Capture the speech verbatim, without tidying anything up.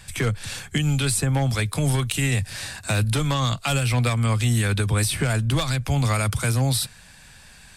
que une de ses membres est convoquée demain à la gendarmerie de Bressuire. Elle doit répondre à la présence